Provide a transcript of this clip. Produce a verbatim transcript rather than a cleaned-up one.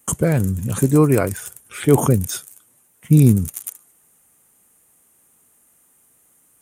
Uwchben, iachawdwriaeth, lluwchwynt, cîn.